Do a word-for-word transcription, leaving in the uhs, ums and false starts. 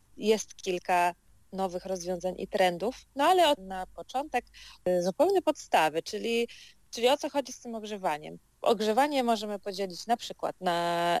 jest kilka nowych rozwiązań i trendów, no ale na początek zupełnie podstawy, czyli, czyli o co chodzi z tym ogrzewaniem. Ogrzewanie możemy podzielić na przykład na